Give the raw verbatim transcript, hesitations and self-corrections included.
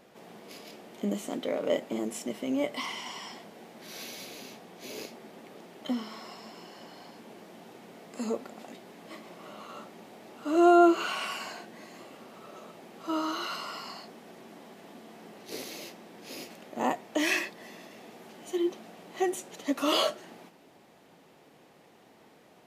in the center of it and sniffing it. Oh God. Oh. Oh. That is an intense tickle.